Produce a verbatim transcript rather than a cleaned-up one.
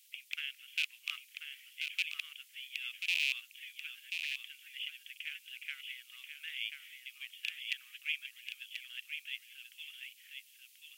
been planned for several months. It's really part of the uh, follow-up to President Clinton's initiative to the Caribbean last May, in which there was general agreement with the United States policy.